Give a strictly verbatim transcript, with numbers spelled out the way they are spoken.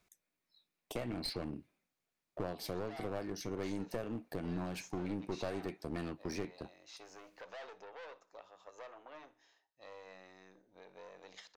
Què no són? Qualsevol treball o servei intern que no es pugui imputar directament al projecte.